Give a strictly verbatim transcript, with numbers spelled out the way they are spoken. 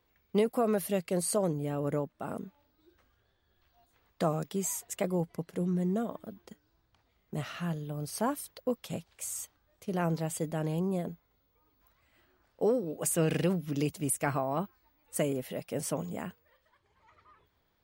Nu kommer fröken Sonja och Robban. Dagis ska gå på promenad med hallonsaft och kex till andra sidan ängen. Åh, så roligt vi ska ha, säger fröken Sonja.